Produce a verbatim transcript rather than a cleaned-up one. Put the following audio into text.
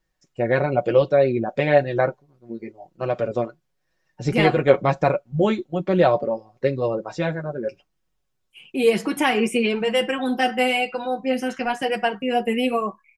que agarran la pelota y la pegan en el arco, como que no, no la perdonan. Así que yo creo Ya. que va a estar muy, muy peleado, pero tengo demasiadas ganas de verlo. Y escucha, y si en vez de preguntarte cómo piensas que va a ser el partido, te digo